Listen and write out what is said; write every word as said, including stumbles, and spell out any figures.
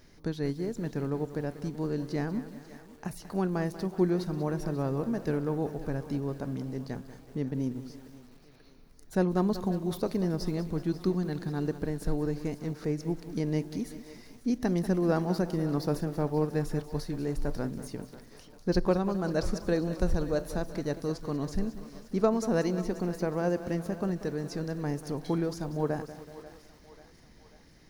Reyes, meteorólogo operativo del J A M, así como el maestro Julio Zamora Salvador, meteorólogo operativo también del J A M. Bienvenidos. Saludamos con gusto a quienes nos siguen por YouTube en el canal de Prensa U D G, en Facebook y en X, y también saludamos a quienes nos hacen favor de hacer posible esta transmisión. Les recordamos mandar sus preguntas al WhatsApp que ya todos conocen, y vamos a dar inicio con nuestra rueda de prensa con la intervención del maestro Julio Zamora